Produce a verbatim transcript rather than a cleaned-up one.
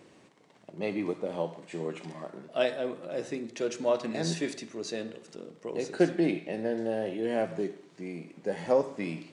And maybe with the help of George Martin. I I, I think George Martin and is fifty percent of the process. It could be. And then uh, you have the, the, the healthy